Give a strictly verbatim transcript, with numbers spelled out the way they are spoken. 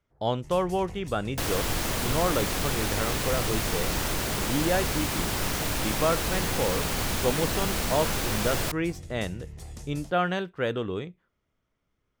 অন্তঃৱৰ্তী বাণিজ্যত পুনৰ লক্ষ্য নিৰ্ধাৰণ কৰা হৈছে D I P T department for promotion of industries and internal ট্ৰেডলৈ